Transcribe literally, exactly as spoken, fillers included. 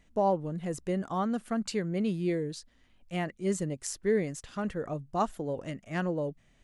Baldwin has been on the frontier many years and is an experienced hunter of buffalo and antelope.